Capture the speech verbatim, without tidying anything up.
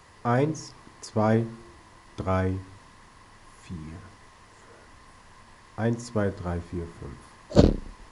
Eins, zwei, drei, vier. Eins, zwei, drei, vier, fünf.